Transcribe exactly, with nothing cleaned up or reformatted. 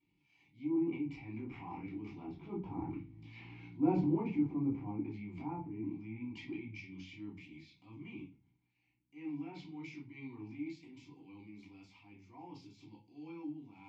yielding a tender product with less cook time. Less moisture from the product is evaporating, leading to a juicier piece of meat. And less moisture being released into the oil means less hydrolysis, so the oil will last